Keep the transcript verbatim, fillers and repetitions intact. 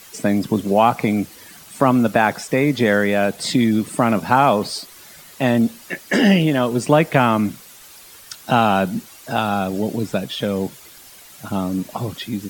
things was walking from the backstage area to front of house. And, you know, it was like, um, uh, uh, what was that show? Um, oh, geez,